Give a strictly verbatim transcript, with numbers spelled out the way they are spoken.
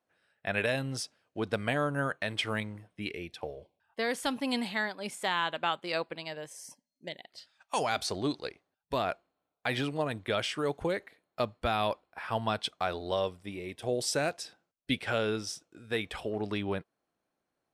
And it ends with the mariner entering the atoll. There is something inherently sad about the opening of this minute. Oh, absolutely. But I just want to gush real quick about how much I love the atoll set, because they totally went